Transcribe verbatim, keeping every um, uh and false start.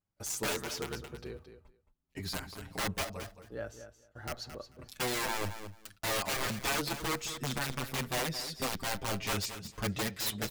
A slave or servant would do. Exactly. Or a butler. Yes. yes. Perhaps a butler. Or uh, our advisor approach is going to give advice. His grandpa just predicts what